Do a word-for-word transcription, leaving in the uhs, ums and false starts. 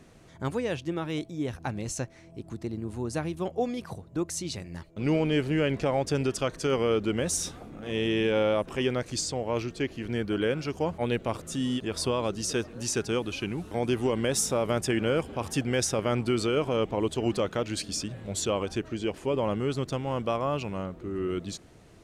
Un voyage démarré hier à Metz. Écoutez les nouveaux arrivants au micro d'Oxygène. Nous, on est venus à une quarantaine de tracteurs de Metz. Et euh, après, il y en a qui se sont rajoutés qui venaient de l'Aisne, je crois. On est parti hier soir à dix-sept heures de chez nous. Rendez-vous à Metz à vingt et une heures. Partie de Metz à vingt-deux heures euh, par l'autoroute A quatre jusqu'ici. On s'est arrêté plusieurs fois dans la Meuse, notamment un barrage. On a un peu discuté.